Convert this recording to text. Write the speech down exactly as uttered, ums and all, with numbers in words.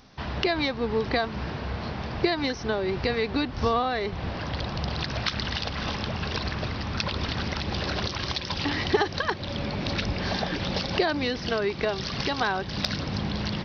Come here, Boo Boo, come. Come here, Snowy. Come here, good boy. Come here, Snowy, come. Come out.